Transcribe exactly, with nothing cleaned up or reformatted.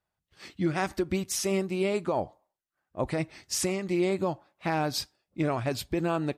You have to beat San Diego. Okay. San Diego has, you know, has been on the